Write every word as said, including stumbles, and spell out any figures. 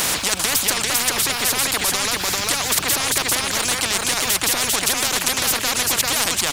या देश चलता है उसे किसान के बदौलत, क्या उस किसान का पेट भरने के लिए, क्या उस किसान को जिंदा रखने के लिए सरकार ने कुछ किया है क्या?